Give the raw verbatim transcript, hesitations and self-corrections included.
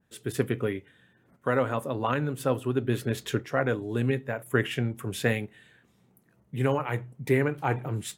specifically Pareto Health aligned themselves with a business to try to limit that friction from saying, you know what, I damn it, I, I'm